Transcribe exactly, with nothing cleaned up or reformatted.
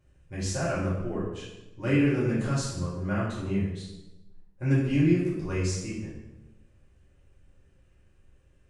They sat on the porch, later than the custom of the mountaineers, and the beauty of the place deepened.